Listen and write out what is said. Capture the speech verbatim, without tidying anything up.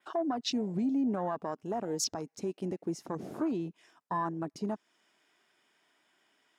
how much you really know about letters by taking the quiz for free on Martina